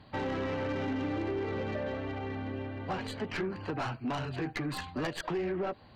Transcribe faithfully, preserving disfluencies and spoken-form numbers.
What's the truth about Mother Goose? Let's clear up